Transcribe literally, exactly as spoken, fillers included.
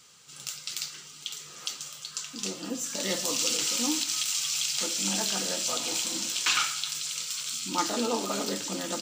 కరివేపాకు వేసాను, కొత్తిమీర కరివేపాకు వేసాను. మటన్లో ఉడకబెట్టుకునేటప్పుడు